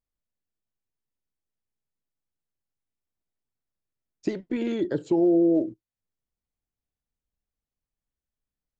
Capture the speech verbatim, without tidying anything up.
Sí, pi, eso.